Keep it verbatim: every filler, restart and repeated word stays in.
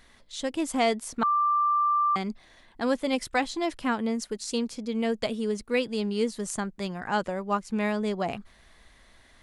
shook his head, smiled, and with an expression of countenance which seemed to denote that he was greatly amused with something or other, walked merrily away.